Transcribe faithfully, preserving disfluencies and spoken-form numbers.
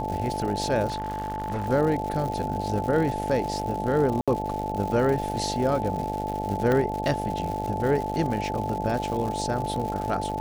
the history says, the very countenance, the very face, the very look, the very physiognomy, the very effigy, the very image of the bachelor Samson Carrasco